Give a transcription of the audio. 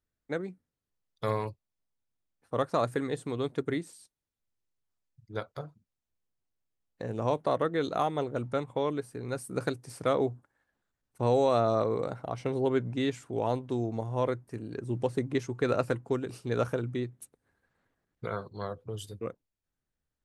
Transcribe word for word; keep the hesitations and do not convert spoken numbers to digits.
نبي. اه. اتفرجت على فيلم اسمه دونت بريس، لا. اللي هو بتاع الراجل الأعمى الغلبان خالص، الناس دخلت تسرقه. فهو عشان ضابط جيش وعنده مهارة ال- ضباط الجيش وكده، قتل كل اللي دخل البيت. لا، ما اعرفوش ده.